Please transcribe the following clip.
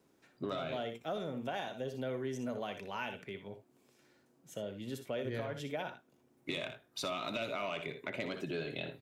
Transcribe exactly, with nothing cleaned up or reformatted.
Right. But like, other than that, there's no reason to like lie to people. So you just play the yeah. cards you got. Yeah. So that, I like it. I can't wait to do it again.